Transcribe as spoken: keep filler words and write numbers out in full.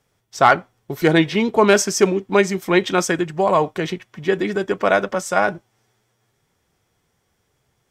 sabe? O Fernandinho começa a ser muito mais influente na saída de bola, o que a gente pedia desde a temporada passada.